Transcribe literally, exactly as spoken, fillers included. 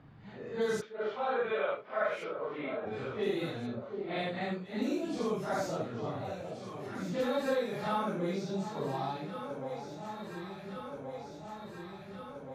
There's, there's quite a bit of pressure for people to fit in, and, and, and even to impress other clients. Can I tell you the common reasons for lying?